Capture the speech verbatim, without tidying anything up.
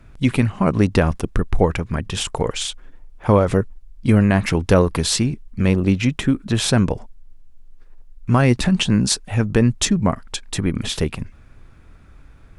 You can hardly doubt the purport of my discourse. However, your natural delicacy may lead you to dissemble. My attentions have been too marked to be mistaken.